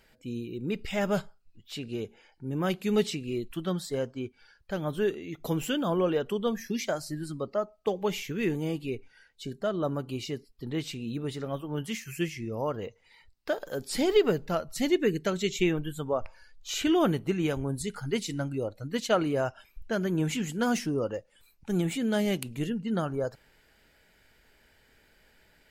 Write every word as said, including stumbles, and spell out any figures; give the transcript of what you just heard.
디 미페바 치게 미마 규모치게 두덤스야디 당아주 컴순 알로리아 두덤 슈샤시드스 바타 똑바 슈비응에게 직다 라마게시 딘데치 이버지랑 아주 뭔지 슈수슈요레 다 체리베 다 체리베 딱제 체용도서 봐 칠원에 딜이야 뭔지 간데 지난 거 같은데 차리야 단다 님시 나슈요레 단 님시 나야기 그림 디나리아